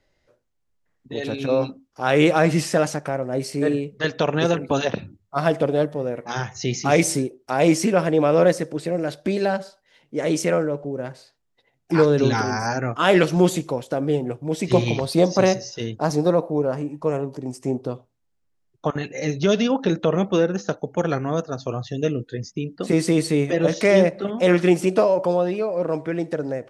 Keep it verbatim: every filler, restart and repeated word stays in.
Muchacho, Del, ahí, ahí sí se la sacaron, ahí del, sí. del torneo del poder. Ajá, el torneo del poder. Ah, sí, sí, Ahí sí. sí, ahí sí los animadores se pusieron las pilas y ahí hicieron locuras. Y lo Ah, del Ultra Instinto. claro. Ah, y los músicos también, los músicos como Sí, sí, sí, siempre sí. haciendo locuras y con el Ultra Instinto. Con el, el- yo digo que el torneo de poder destacó por la nueva transformación del Ultra Instinto, Sí, sí, sí. pero Es que el siento, Ultra Instinto, como digo, rompió el internet.